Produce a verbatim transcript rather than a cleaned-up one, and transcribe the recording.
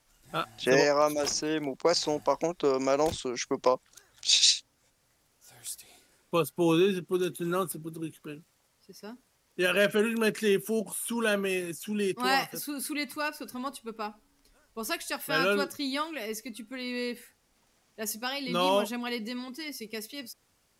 Ah, c'est J'ai bon. ramassé mon poisson. Par contre, euh, ma lance, euh, je peux pas. Pas se poser, c'est pas d'être une lance, c'est pas de récupérer. C'est ça. Il aurait fallu que je mette les fours sous, la mais... sous les toits. Ouais, en fait. sous, sous les toits, parce qu'autrement, tu peux pas. C'est pour ça que je t'ai refait ben un là, toit triangle. Est-ce que tu peux les... Là, c'est pareil, les lits, moi, j'aimerais les démonter. C'est casse-pied. Parce...